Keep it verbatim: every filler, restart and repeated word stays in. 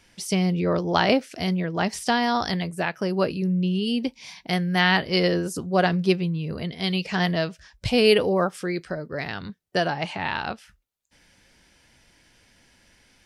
understand your life and your lifestyle and exactly what you need. And that is what I'm giving you in any kind of paid or free program that I have.